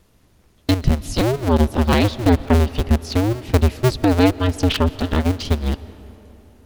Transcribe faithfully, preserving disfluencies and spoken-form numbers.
Intention war das Erreichen der Qualifikation für die Fußball-Weltmeisterschaft in Argentinien.